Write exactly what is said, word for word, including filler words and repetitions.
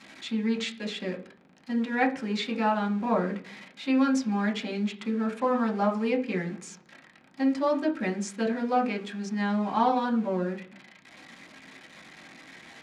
She reached the ship, and directly she got on board, she once more changed to her former lovely appearance, and told the prince that her luggage was now all on board,